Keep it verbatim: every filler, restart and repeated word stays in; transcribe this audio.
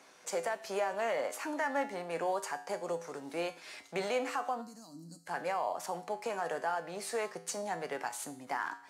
제자 B양을 상담을 빌미로 자택으로 부른 뒤 밀린 학원비를 언급하며 성폭행하려다 미수에 그친 혐의를 받습니다.